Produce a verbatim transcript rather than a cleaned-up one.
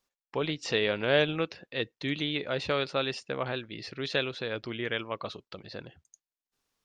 Politsei on öelnud, et tüli asjaosaliste vahel viis ruseluse ja tulirelva kasutamiseni.